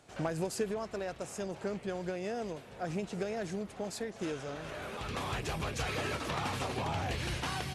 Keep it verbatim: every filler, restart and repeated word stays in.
Mas você vê um atleta sendo campeão ganhando, a gente ganha junto com certeza, né?